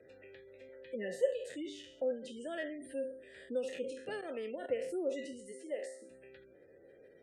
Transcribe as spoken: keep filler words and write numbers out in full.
Il y en a ceux qui trichent en utilisant la mine feu. Non, je critique pas, mais moi perso, j'utilise des silex.